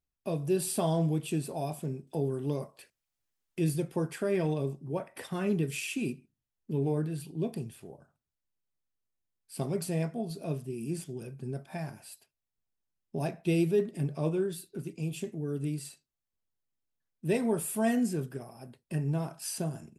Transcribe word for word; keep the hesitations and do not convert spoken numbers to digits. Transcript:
of this psalm, which is often overlooked, is the portrayal of what kind of sheep the Lord is looking for. Some examples of these lived in the past. Like David and others of the ancient worthies, they were friends of God and not sons.